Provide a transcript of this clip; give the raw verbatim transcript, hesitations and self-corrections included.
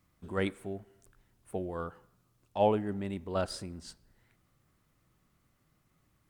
grateful for all of your many blessings